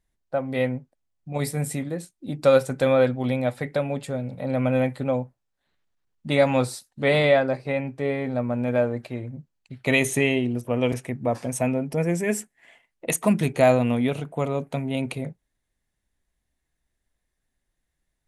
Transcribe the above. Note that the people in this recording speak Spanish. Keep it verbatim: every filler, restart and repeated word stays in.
también muy sensibles y todo este tema del bullying afecta mucho en, en la manera en que uno, digamos, ve a la gente, en la manera de que, que crece y los valores que va pensando. Entonces es, es complicado, ¿no? Yo recuerdo también que